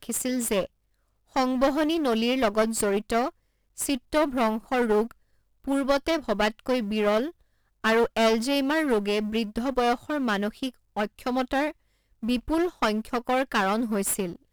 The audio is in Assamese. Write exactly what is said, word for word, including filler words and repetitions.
ৰাখিছিল যে সংবহনী নলীৰ লগত জড়িত চিত্তভ্ৰংশ ৰোগ পূৰ্বতে ভবাতকৈ বিৰল আৰু এলঝেইমাৰ ৰোগে বৃদ্ধ বয়সৰ মানসিক অক্ষমতাৰ বিপুল সংখ্যকৰ কাৰণ হৈছিল।